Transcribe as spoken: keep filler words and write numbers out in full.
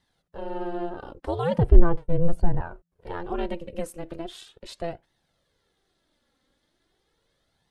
Ee, Polonya'da da fena değil mesela. Yani oraya da gidip gezilebilir. İşte